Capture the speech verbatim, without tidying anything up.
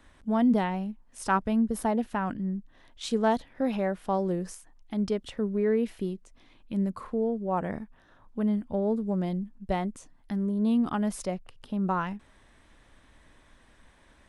One day, stopping beside a fountain, she let her hair fall loose and dipped her weary feet in the cool water when an old woman, bent and leaning on a stick, came by.